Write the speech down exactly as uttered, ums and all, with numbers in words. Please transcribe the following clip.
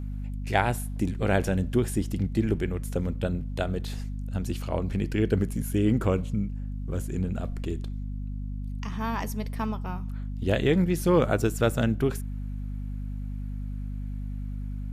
Glas oder halt so einen durchsichtigen Dildo benutzt haben und dann damit haben sich Frauen penetriert, damit sie sehen konnten, was innen abgeht. Aha, also mit Kamera. Ja, irgendwie so. Also es war so ein durch